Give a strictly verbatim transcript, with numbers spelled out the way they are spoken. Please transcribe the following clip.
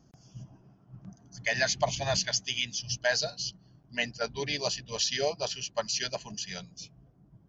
Aquelles persones que estiguin suspeses mentre duri la situació de suspensió de funcions.